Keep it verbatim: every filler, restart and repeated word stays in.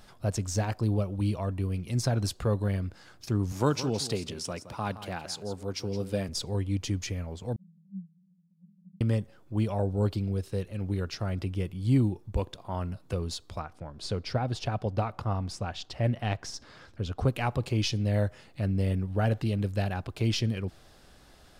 That's exactly what we are doing inside of this program through virtual, virtual stages, stages like, like podcasts, podcasts or virtual, virtual events or YouTube channels or it. We are working with it and we are trying to get you booked on those platforms. So travis chappell dot com slash ten X. There's a quick application there. And then right at the end of that application, it'll